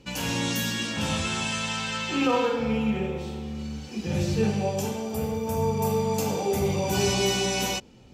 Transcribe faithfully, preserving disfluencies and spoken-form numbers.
No me mires de ese modo.